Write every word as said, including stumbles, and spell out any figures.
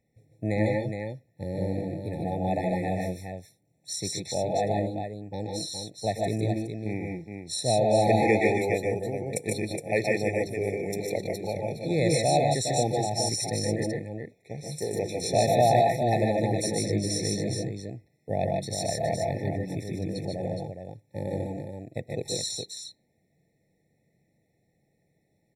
now, now. Um, you know, I might only have six, six twelve, eighteen months, months left in them. Mm-hmm. So, um, is it eighteen hundred when you start to play? Yeah, so I've just gone past sixteen hundred. Okay, so if I have another season this season, right, I'd just say right, one hundred fifty wins, whatever, whatever. Um, it puts